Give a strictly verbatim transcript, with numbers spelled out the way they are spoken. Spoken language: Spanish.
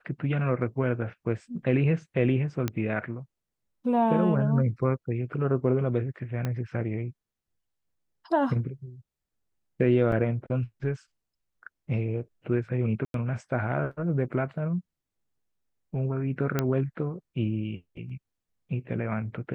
que tú ya no lo recuerdas, pues eliges, eliges olvidarlo. Pero bueno, no Claro. importa, yo te lo recuerdo las veces que sea necesario y Ah, siempre te te llevaré entonces eh, tu desayunito con unas tajadas de plátano, un huevito revuelto y, y, y te levanto,